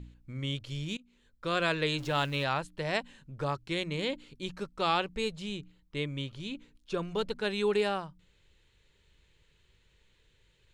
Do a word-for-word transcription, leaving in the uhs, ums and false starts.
मिगी घरा लेई जाने आस्तै गाह्कै ने इक कार भेजी ते मिगी चंभत करी ओड़ेआ।